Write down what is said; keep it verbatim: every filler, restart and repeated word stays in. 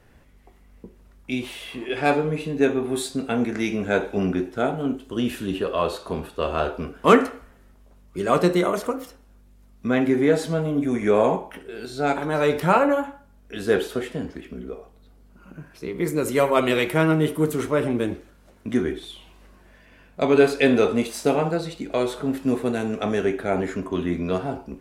Ich habe mich in der bewussten Angelegenheit umgetan und briefliche Auskunft erhalten. Und? Wie lautet die Auskunft? Mein Gewährsmann in New York sagt... Amerikaner? Selbstverständlich, Milord. Sie wissen, dass ich auf Amerikaner nicht gut zu sprechen bin. Gewiss. Aber das ändert nichts daran, dass ich die Auskunft nur von einem amerikanischen Kollegen erhalten